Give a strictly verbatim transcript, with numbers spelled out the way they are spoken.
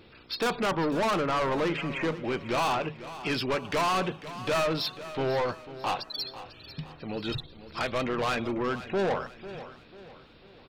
Step number one in our relationship with God is what God does for us. And we'll just, I've underlined the word for.